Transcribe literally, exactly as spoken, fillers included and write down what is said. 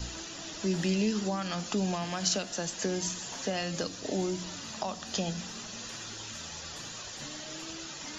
We believe one or two mama shops are still sell the old odd can.